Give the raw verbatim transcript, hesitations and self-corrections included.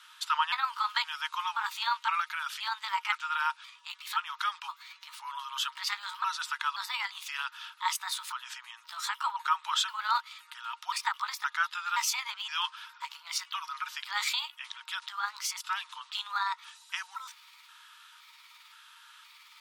Esta mañana un convenio de colaboración para la creación de la cátedra Epifanio Campo, que fue uno de los empresarios más destacados de Galicia hasta su fallecimiento. Jacobo Campo aseguró que la apuesta por esta cátedra se debido a que en el sector del reciclaje, en el que actúan, se está en continua evolución.